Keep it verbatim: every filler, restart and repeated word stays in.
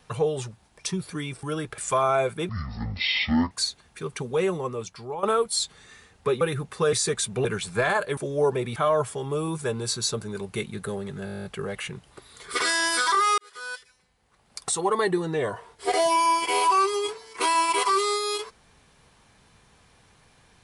holes two, three, really five, maybe even six. If you look to wail on those draw notes, but anybody who plays six blitters, that a four, maybe powerful move, then this is something that'll get you going in that direction. So what am I doing there?